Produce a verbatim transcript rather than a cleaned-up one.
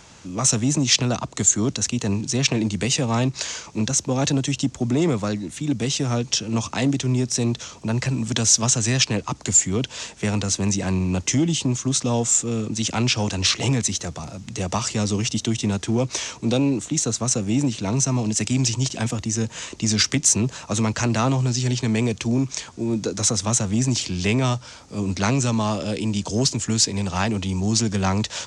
Wasser wesentlich schneller abgeführt. Das geht dann sehr schnell in die Bäche rein und das bereitet natürlich die Probleme, weil viele Bäche halt noch einbetoniert sind und dann kann, wird das Wasser sehr schnell abgeführt, während das, wenn Sie einen natürlichen Flusslauf äh, sich anschaut, dann schlängelt sich der, ba- der Bach ja so richtig durch die Natur und dann fließt das Wasser wesentlich langsamer und es ergeben sich nicht einfach diese, diese Spitzen. Also man kann da noch eine, sicherlich eine Menge tun, dass das Wasser wesentlich länger und langsamer äh, in die großen Flüsse, in den Rhein und die Mosel gelangt